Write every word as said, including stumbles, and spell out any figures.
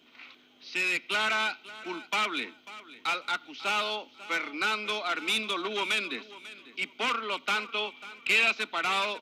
Se declara culpable al acusado Fernando Armindo Lugo Méndez y por lo tanto queda separado